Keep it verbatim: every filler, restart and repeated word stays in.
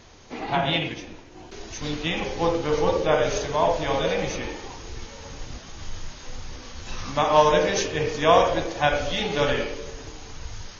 تغییر بشه، چون دین خود به خود در اجتماع پیاده نمیشه. معارفش احتیاج به تبیین داره.